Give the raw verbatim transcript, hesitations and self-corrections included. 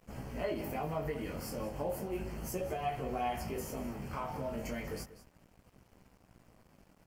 Hey, you found my video. So hopefully sit back, relax, get some popcorn and drink or something.